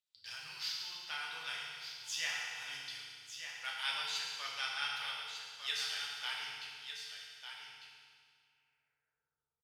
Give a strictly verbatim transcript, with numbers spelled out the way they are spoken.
धनुषको तालोलाई ज्या भनिन्थ्यो र आवश्यक पर्दा मात्र यसलाई तानिन्थ्यो यसलाई तानिन्थ्यो